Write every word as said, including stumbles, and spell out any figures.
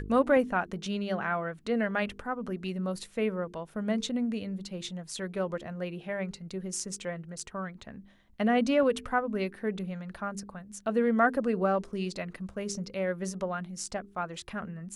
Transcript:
Mowbray thought the genial hour of dinner might probably be the most favourable for mentioning the invitation of Sir Gilbert and Lady Harrington to his sister and Miss Torrington, an idea which probably occurred to him in consequence of the remarkably well-pleased and complacent air visible on his stepfather's countenance